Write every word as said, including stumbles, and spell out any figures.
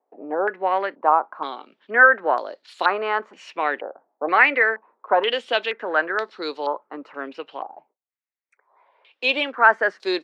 nerd wallet dot com. NerdWallet. Finance smarter. Reminder, credit is subject to lender approval and terms apply. Eating processed food